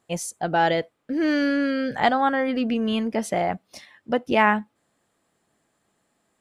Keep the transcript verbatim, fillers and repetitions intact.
is about it. Hmm, I don't want to really be mean kasi, but yeah,